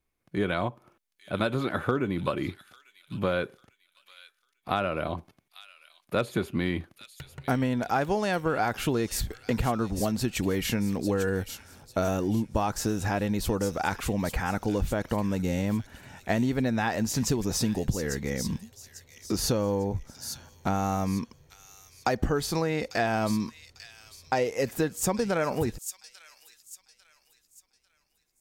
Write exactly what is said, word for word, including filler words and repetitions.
you know, and that doesn't hurt anybody. But I don't know. That's just me. I mean, I've only ever actually ex- encountered one situation where uh, loot boxes had any sort of actual mechanical effect on the game. And even in that instance, it was a single-player game. So, um, I personally am... I it's, it's something that I don't really... Th-